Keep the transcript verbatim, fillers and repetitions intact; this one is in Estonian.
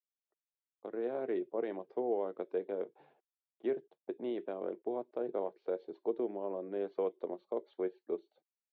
Karjääri parimat hooaega tegev Girt niipea veel puhata ei kavatse, sest kodumaal on ees ootamas kaks võistlust.